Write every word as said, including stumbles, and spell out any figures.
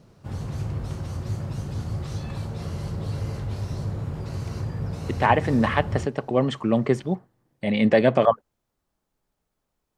انت عارف ان حتى الستة الكبار مش كلهم كسبوا؟ يعني انت اجابة غلط.